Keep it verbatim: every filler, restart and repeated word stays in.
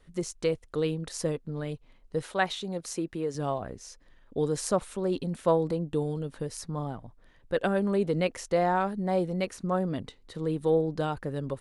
this death gleamed certainly the flashing of Sepia's eyes, or the softly enfolding dawn of her smile, but only the next hour, nay, the next moment, to leave all darker than before.